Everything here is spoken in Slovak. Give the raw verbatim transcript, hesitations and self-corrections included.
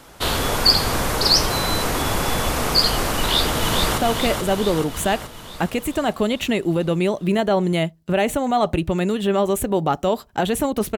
V stavke zabudol ruksak a keď si to na konečnej uvedomil, vynadal mne. Vraj som mu mala pripomenúť, že mal so sebou batoh a že som mu to spravil